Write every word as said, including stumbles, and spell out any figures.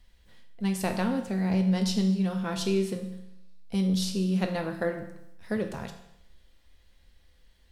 And I sat down with her. I had mentioned, you know, Hashi's, and and she had never heard heard of that.